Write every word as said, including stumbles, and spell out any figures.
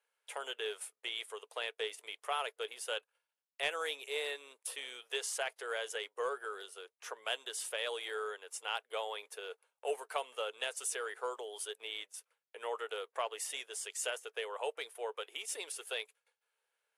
alternative be for the plant-based meat product, but he said entering into this sector as a burger is a tremendous failure, and it's not going to overcome the necessary hurdles it needs in order to probably see the success that they were hoping for. But he seems to think